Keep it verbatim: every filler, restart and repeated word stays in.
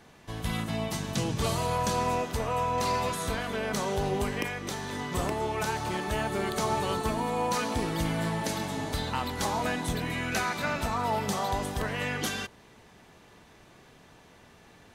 So blow, blow, Seminole wind, blow like you're never gonna blow again. I'm calling to you like a long lost friend.